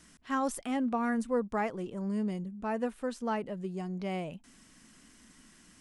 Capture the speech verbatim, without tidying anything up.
House and barns were brightly illumined by the first light of the young day.